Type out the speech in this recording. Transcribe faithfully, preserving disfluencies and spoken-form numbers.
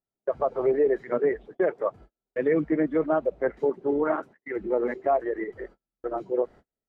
ci ha fatto vedere fino adesso. Certo, nelle ultime giornate, per fortuna, io ho giocato nel Cagliari e sono ancora